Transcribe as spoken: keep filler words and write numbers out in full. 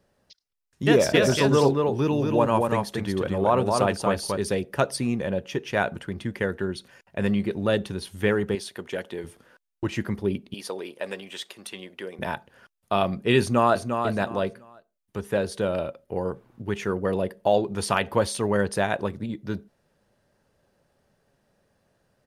Yes, yes, there's yes, a little, little, little, little one-off, one-off things, things to do, to do and a lot of the side quests quest is a cutscene and a chit-chat between two characters, and then you get led to this very basic objective, which you complete easily, and then you just continue doing that. Um, it is not, not in that not, like not... Bethesda or Witcher where like all the side quests are where it's at. Like the the